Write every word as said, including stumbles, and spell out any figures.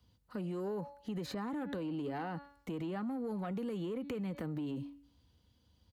ஐயோ, இது share auto இல்லையா? தெரியாம உன் வண்டியில ஏறிட்டேனே தம்பி.